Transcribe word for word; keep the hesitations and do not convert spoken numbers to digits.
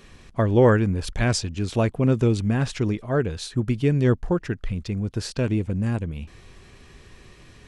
Our Lord in this passage is like one of those masterly artists who begin their portrait painting with the study of anatomy.